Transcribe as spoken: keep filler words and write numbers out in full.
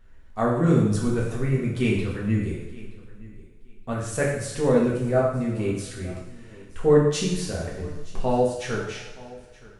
Our rooms were the three in the gate over Newgate. On the second story looking up Newgate Street, toward Cheapside and Paul's Church,